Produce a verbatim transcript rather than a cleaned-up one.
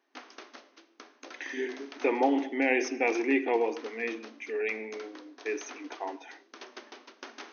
The Mount Mary's Basilica was damaged during this encounter.